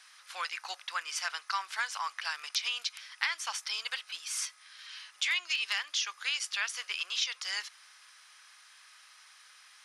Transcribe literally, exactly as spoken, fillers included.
for the COP twenty-seven conference on climate change and sustainable peace. During the event, Shukri stressed the initiative